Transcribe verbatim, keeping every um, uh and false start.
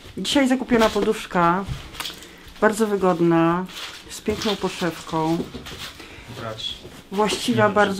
Dzisiaj zakupiona poduszka, bardzo wygodna, z piękną poszewką, właściwa bardzo